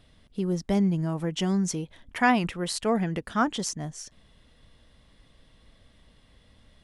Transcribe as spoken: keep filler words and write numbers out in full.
He was bending over Jonesy, trying to restore him to consciousness.